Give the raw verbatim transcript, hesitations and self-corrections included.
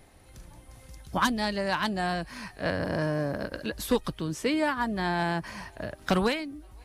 وعندنا عندنا السوق التونسيه، عندنا قروان